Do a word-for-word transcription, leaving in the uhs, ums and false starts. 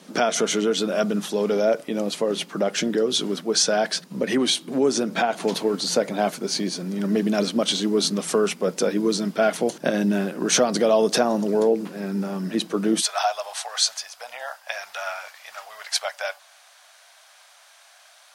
pass rushers, there's an ebb and flow to that, you know, as far as production goes with, with sacks. But he was was impactful towards the second half of the season. You know, maybe not as much as he was in the first, but uh, he was impactful. And uh, Rashawn's got all the talent in the world, and um, he's produced at a high level for us since he's been here. And, uh, you know, we would expect that